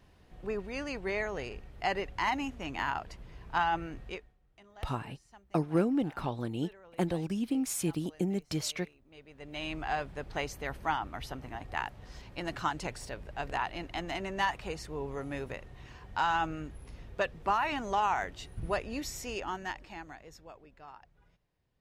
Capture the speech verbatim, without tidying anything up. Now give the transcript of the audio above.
We really rarely edit anything out. Um, it, Pai, a Roman colony and a leading city in the district. Maybe the name of the place they're from or something like that in the context of, of that. And, and, and in that case, we'll remove it. Um, but by and large, what you see on that camera is what we got.